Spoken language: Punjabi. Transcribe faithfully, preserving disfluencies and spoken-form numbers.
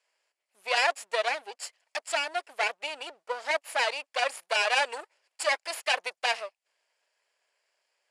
ਵਿਆਜ ਦਰਾਂ ਵਿੱਚ ਅਚਾਨਕ ਵਾਧੇ ਨੇ ਬਹੁਤ ਸਾਰੇ ਕਰਜ਼ਦਾਰਾਂ ਨੂੰ ਚੌਕਸ ਕਰ ਦਿੱਤਾ ਹੈ।